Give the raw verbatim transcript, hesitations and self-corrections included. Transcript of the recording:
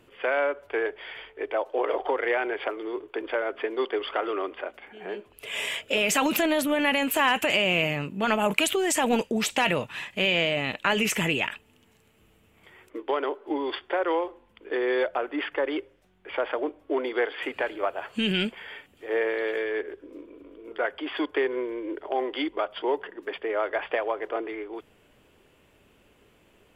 zat, eta orokorrean esan du, pentsaratzen dut euskaldun ontzat. Eh? Ezagutzen ez duenaren zat, eh, bueno, ba, aurkeztu dezagun Uztaro eh, aldizkaria. Bueno, Uztaro eh, aldizkari ezagun universitarioa da. Uh-huh. eh, dakizuten ongi batzuok, beste gazteagoak eto handi gut